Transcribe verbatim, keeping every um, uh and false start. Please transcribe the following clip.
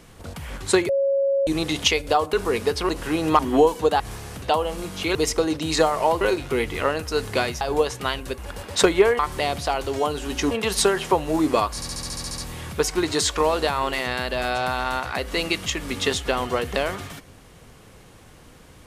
So you, you need to check out the brake. That's really green mark work without without any chill. Basically these are all really great, aren't it guys? iOS nine with so here marked apps are the ones which you need to search for movie box. Basically just scroll down and uh, I think it should be just down right there.